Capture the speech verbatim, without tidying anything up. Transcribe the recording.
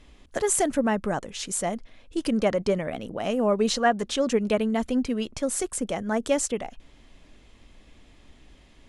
"Let us send for my brother," she said. "He can get a dinner anyway, or we shall have the children getting nothing to eat till six again, like yesterday."